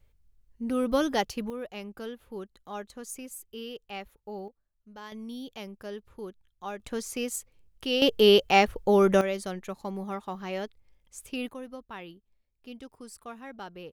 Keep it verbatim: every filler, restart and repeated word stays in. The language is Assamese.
দুৰ্বল গাঁঠিবোৰ ankle foot orthosis A F O বা নী ankle foot orthosis K A F অ'ৰ দৰে যন্ত্ৰসমূহৰ সহায়ত স্থিৰ কৰিব পাৰি কিন্তু খোজ কঢ়াৰ বাবে